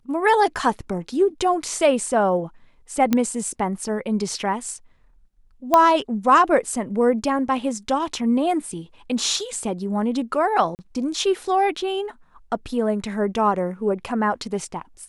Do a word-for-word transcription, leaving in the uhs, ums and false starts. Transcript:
"Marilla Cuthbert, you don't say so," said Missus Spencer in distress. "Why, Robert sent word down by his daughter Nancy, and she said you wanted a girl, didn't she, Flora Jane?" appealing to her daughter, who had come out to the steps.